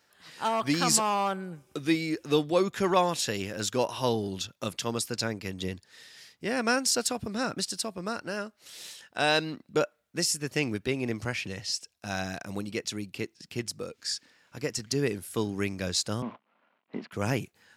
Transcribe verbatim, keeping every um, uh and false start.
Oh, These, come on. The, the wokerati has got hold of Thomas the Tank Engine. Yeah, man, Sir Topham Hatt, Mister Topham Hatt now. Um, but this is the thing with being an impressionist, uh, and when you get to read kids, kids' books, I get to do it in full Ringo style. It's great.